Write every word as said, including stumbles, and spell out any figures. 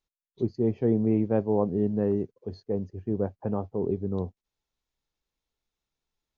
Wyt ti eisiau i mi feddwl am un, neu oes gen ti rhywbeth penodol iddyn nhw?